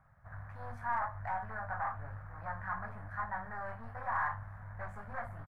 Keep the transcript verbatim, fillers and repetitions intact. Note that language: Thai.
พี่ชอบแอดเรือตลอดเลยหนูยังทำไม่ถึงขั้นนั้นเลยพี่ก็อย่าไปซีเรียสสิ